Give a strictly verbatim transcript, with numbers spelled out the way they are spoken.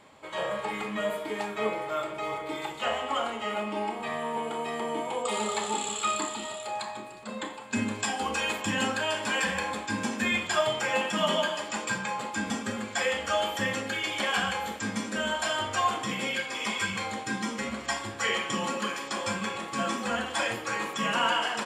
Lágrimas que brotan porque ya no hay amor. Pudiste haberme dicho que no, que no sentías nada por mí, que lo nuestro nunca fue especial.